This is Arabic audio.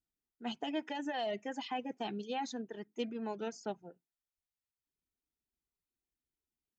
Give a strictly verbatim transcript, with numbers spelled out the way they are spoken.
محتاجة كذا كذا حاجة تعمليها عشان ترتبي موضوع السفر.